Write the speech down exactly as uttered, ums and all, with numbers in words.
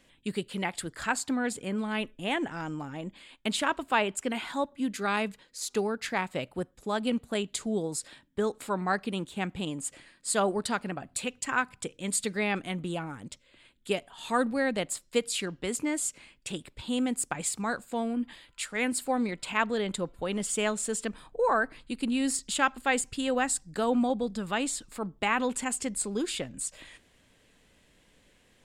You could connect with customers inline and online. And Shopify, it's going to help you drive store traffic with plug-and-play tools built for marketing campaigns. So we're talking about TikTok to Instagram and beyond. Get hardware that fits your business, take payments by smartphone, transform your tablet into a point-of-sale system, or you can use Shopify's P O S Go mobile device for battle-tested solutions.